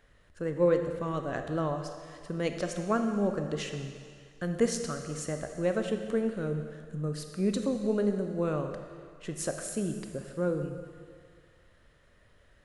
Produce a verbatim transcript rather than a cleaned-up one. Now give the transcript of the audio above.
So they worried the father at last to make just one more condition, and this time he said that whoever should bring home the most beautiful woman in the world should succeed to the throne.